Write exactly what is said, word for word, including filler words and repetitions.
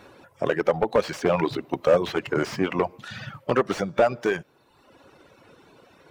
a la que tampoco asistieron los diputados, hay que decirlo, un representante